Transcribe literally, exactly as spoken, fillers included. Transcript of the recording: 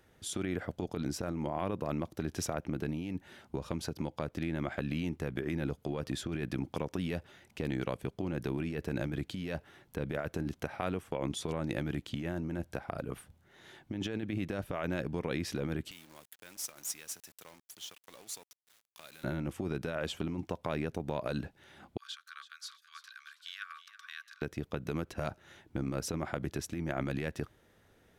السوري لحقوق الإنسان المعارض عن مقتل تسعة مدنيين وخمسة مقاتلين محليين تابعين لقوات سوريا الديمقراطية كانوا يرافقون دورية أمريكية تابعة للتحالف وعنصران أمريكيان من التحالف. من جانبه دافع نائب الرئيس الأمريكي مايك بنس عن سياسة ترامب في الشرق الأوسط قائلا أن نفوذ داعش في المنطقة يتضاءل، وشكر بنس القوات الأمريكية على التضحيات التي قدمتها مما سمح بتسليم عمليات